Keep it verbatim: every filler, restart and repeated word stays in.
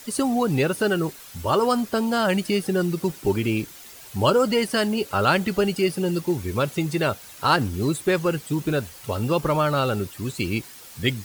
దేశం ఓ నిరసనను బలవంతంగా అణిచేసినందుకు పొగిడి, మరో దేశాన్ని అలాంటి పని చేసినందుకు విమర్శించిన ఆ న్యూస్ పేపర్ చూపిన ద్వంద్వ ప్రమాణాలను చూసి దిగ్